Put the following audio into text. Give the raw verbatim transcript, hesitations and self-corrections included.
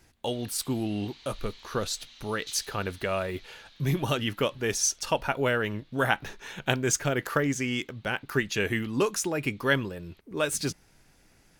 old school upper crust Brit kind of guy. Meanwhile, you've got this top hat wearing rat and this kind of crazy bat creature who looks like a gremlin. Let's just